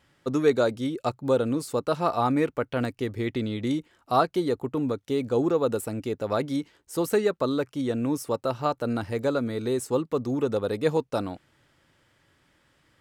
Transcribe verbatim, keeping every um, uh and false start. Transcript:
ಮದುವೆಗಾಗಿ ಅಕ್ಬರನು ಸ್ವತಃ ಆಮೇರ್ ಪಟ್ಟಣಕ್ಕೆ ಭೇಟಿ ನೀಡಿ, ಆಕೆಯ ಕುಟುಂಬಕ್ಕೆ ಗೌರವದ ಸಂಕೇತವಾಗಿ ಸೊಸೆಯ ಪಲ್ಲಕ್ಕಿಯನ್ನು ಸ್ವತಃ ತನ್ನ ಹೆಗಲ ಮೇಲೆ ಸ್ವಲ್ಪ ದೂರದವರೆಗೆ ಹೊತ್ತನು.